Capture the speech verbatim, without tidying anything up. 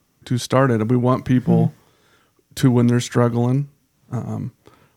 to start it. We want people mm-hmm. to, when they're struggling, um,